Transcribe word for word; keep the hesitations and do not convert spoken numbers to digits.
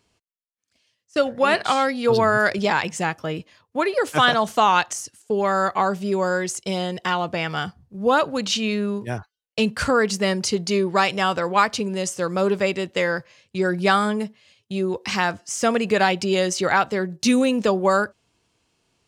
So what Which are your, yeah, exactly. What are your final thoughts for our viewers in Alabama? What would you yeah. encourage them to do right now? They're watching this, they're motivated, they're, you're young, you have so many good ideas, you're out there doing the work.